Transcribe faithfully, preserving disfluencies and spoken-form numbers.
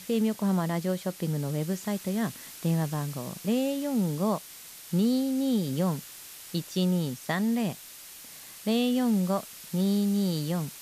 エフエム 横浜ラジオショッピングのウェブサイトや電話番号 ゼロよんご にーにーよん いちにーさんゼロ ゼロよんご にーにーよん